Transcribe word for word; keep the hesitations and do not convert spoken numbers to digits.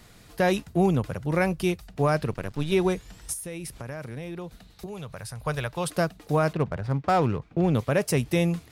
uno para Purranque, cuatro para Puyehue, seis para Río Negro, uno para San Juan de la Costa, cuatro para San Pablo, uno para Chaitén,